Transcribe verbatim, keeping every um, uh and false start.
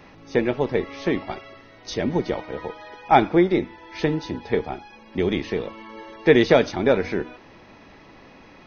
先支后退税款全部缴回后，按规定申请退还留抵税额。这里需要强调的是，